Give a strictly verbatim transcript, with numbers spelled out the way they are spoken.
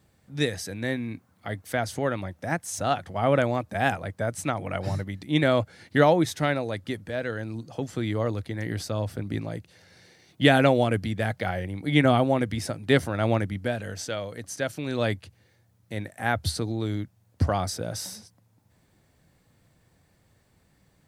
this. And then I fast forward, I'm like, that sucked. Why would I want that? Like, that's not what I want to be. You know, you're always trying to, like, get better, and hopefully you are looking at yourself and being like, yeah, I don't want to be that guy anymore. You know, I want to be something different. I want to be better. So it's definitely, like, an absolute process.